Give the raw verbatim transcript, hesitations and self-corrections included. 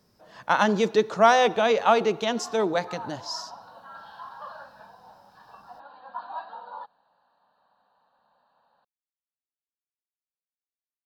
And you've to cry out against their wickedness.